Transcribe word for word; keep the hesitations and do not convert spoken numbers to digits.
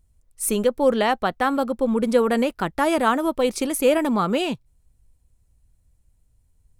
சிங்கப்பூர்ல பத்தாம் வகுப்பு முடிஞ்ச உடனே கட்டாய ராணுவ பயிற்சில சேரணுமாமே.